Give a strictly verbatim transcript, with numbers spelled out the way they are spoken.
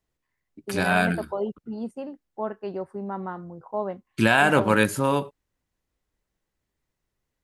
Y a mí me Claro, tocó difícil porque yo fui mamá muy joven. claro, por Entonces, eso